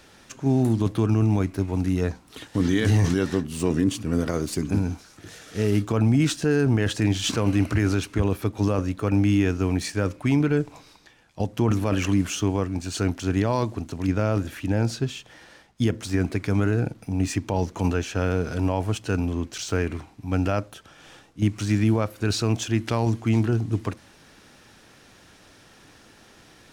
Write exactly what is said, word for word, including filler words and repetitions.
O doutor Nuno Moita, bom dia. Bom dia, bom dia a todos os ouvintes também da Rádio Centro. É economista, mestre em gestão de empresas pela Faculdade de Economia da Universidade de Coimbra, autor de vários livros sobre a organização empresarial, contabilidade, finanças e é presidente da Câmara Municipal de Condeixa a Nova, estando no terceiro mandato, e presidiu a Federação Distrital de Coimbra do Partido.